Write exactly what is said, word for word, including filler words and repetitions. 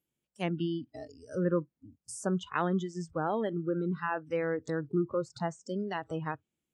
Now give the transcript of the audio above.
can be a little, some challenges as well. And women have their, their glucose testing that they have